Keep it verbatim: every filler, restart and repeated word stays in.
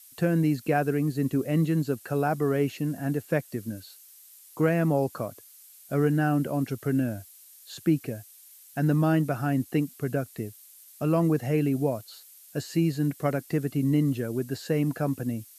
turn these gatherings into engines of collaboration and effectiveness. Graham Alcott, a renowned entrepreneur, speaker, and the mind behind Think Productive, along with Haley Watts, a seasoned productivity ninja with the same company,